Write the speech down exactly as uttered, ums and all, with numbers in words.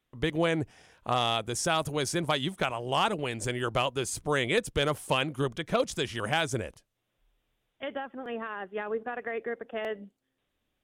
A big win, uh, the Southwest Invite. You've got a lot of wins in your belt this spring. It's been a fun group to coach this year, hasn't it? It definitely has. Yeah, we've got a great group of kids.